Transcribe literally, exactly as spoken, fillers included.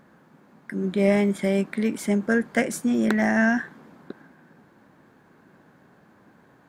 Kemudian saya klik sampel teksnya ialah